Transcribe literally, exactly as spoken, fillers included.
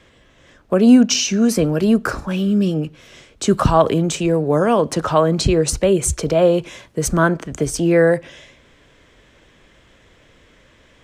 What are you choosing? What are you claiming to call into your world, to call into your space today, this month, this year?